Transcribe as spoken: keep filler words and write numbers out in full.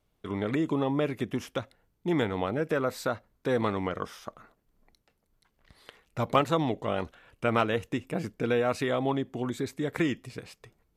ja liikunnan merkitystä nimenomaan etelässä teemanumerossaan. Tapansa mukaan tämä lehti käsittelee asiaa monipuolisesti ja kriittisesti.